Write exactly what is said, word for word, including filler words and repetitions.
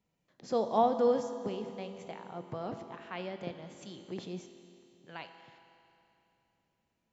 So all those wavelengths that are above are higher than the seed, which is like